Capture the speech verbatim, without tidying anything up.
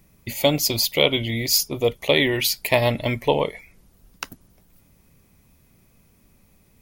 Defensive strategies that players can employ.